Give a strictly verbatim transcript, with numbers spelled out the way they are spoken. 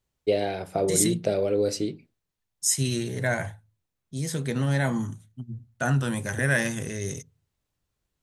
ya Sí, sí, favorita o algo así. sí, era, y eso que no era mm, tanto de mi carrera, es, eh,